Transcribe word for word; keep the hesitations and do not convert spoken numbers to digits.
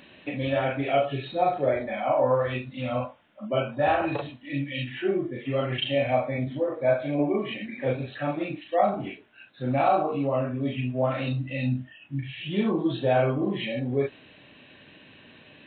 It may not be up to snuff right now, or it, you know, but that is, in, in truth, if you understand how things work, that's an illusion because it's coming from you. So now what you want to do is you want to in, in, infuse that illusion with